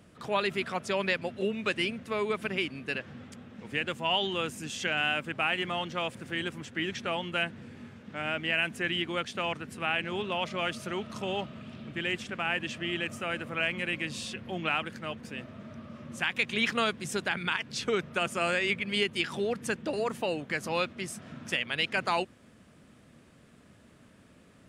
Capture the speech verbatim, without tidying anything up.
Qualifikation hat man unbedingt verhindern. Auf jeden Fall. Es ist äh, für beide Mannschaften viel vom Spiel gestanden. Äh, wir haben die Serie gut gestartet, zwei null. Aarschot ist zurückgekommen. Und die letzten beiden Spiele jetzt hier in der Verlängerung war unglaublich knapp. Sagen gleich noch etwas zu diesem Match heute. Also irgendwie die kurzen Torfolgen, so etwas sehen wir nicht gerade all